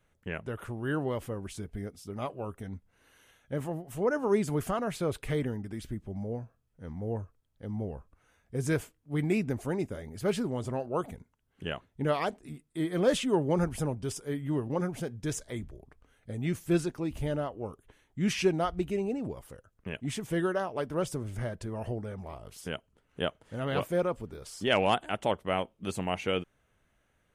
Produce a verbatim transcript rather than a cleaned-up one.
Yeah. They're career welfare recipients. They're not working. And for, for whatever reason, we find ourselves catering to these people more and more and more, as if we need them for anything, especially the ones that aren't working. Yeah. You know, I, unless you are one hundred percent on dis, you are one hundred percent disabled and you physically cannot work, you should not be getting any welfare. Yeah. You should figure it out like the rest of us have had to our whole damn lives. Yeah. Yeah. And I mean, well, I'm fed up with this. Yeah. Well, I, I talked about this on my show.